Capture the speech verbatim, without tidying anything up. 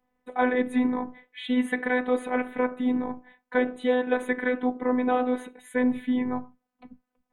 Al edzino, ŝi sekretos al fratino, kaj tiel la sekreto promenados sen fino.